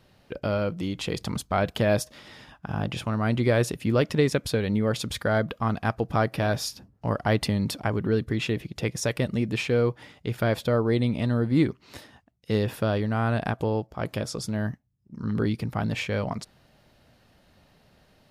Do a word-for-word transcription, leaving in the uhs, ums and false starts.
of the Chase Thomas podcast. I just want to remind you guys, if you like today's episode and you are subscribed on Apple Podcasts or iTunes, I would really appreciate if you could take a second, leave the show a five-star rating and a review. If uh, you're not an Apple Podcast listener, remember you can find the show on